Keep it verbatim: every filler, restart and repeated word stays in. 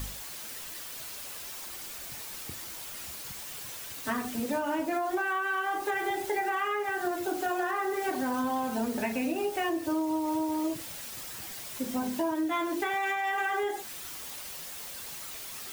Aquí rollo la talla estreballa sotto la merda d'un traqueri cantó si porto andante